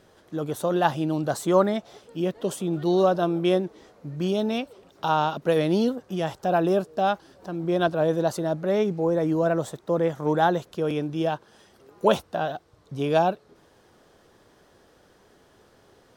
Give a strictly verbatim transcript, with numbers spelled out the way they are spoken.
lo que son las inundaciones, y esto sin duda también viene a prevenir y a estar alerta también a través de la SENAPRED y poder ayudar a los sectores rurales que hoy en día cuesta llegar